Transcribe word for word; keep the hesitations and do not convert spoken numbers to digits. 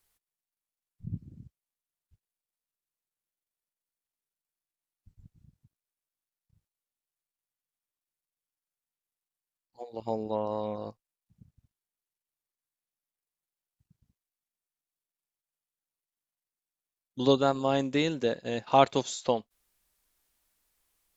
Allah Allah. Blood and Wine değil de e, Heart of Stone.